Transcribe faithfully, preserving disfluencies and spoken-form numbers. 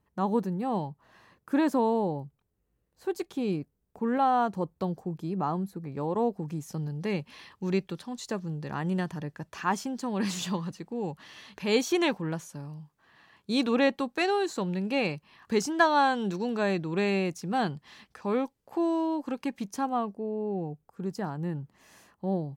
나거든요. 그래서 솔직히 골라뒀던 곡이 마음속에 여러 곡이 있었는데 우리 또 청취자분들 아니나 다를까 다 신청을 해주셔가지고 배신을 골랐어요. 이 노래 또 빼놓을 수 없는 게 배신당한 누군가의 노래지만 결코 그렇게 비참하고 그러지 않은 어